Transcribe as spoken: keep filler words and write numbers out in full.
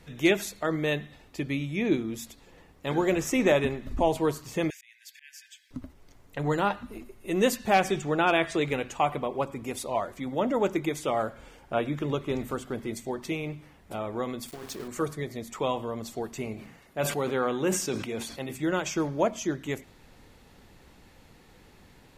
Gifts are meant to be used, and we're going to see that in Paul's words to Timothy in this passage. And we're not, in this passage, we're not actually going to talk about what the gifts are. If you wonder what the gifts are, uh, you can look in First Corinthians fourteen, uh, Romans fourteen, First Corinthians twelve, Romans fourteen. That's where there are lists of gifts. And if you're not sure what your gift